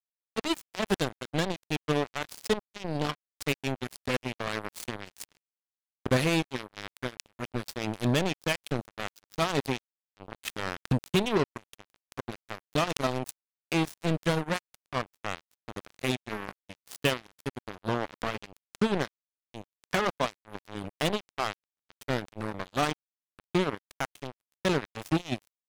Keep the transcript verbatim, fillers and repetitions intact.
It is evident that many people are simply not taking this deadly virus seriously. The behavior we are currently witnessing in many sections of our society, in which there are continual breaches of public health guidelines, is in direct contrast to the behavior of the stereotypical law-abiding crooner who is terrified to resume any part of the return to normal life for fear of catching killer disease.